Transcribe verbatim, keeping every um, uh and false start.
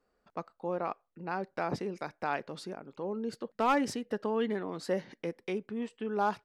vaikka koira näyttää siltä, että tämä ei tosiaan nyt onnistu. Tai sitten toinen on se, että ei pysty lähteä